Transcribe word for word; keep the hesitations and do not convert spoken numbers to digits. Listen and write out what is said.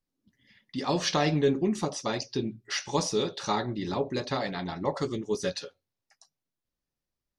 Die aufsteigenden, unverzweigten Sprosse tragen die Laubblätter in einer lockeren Rosette.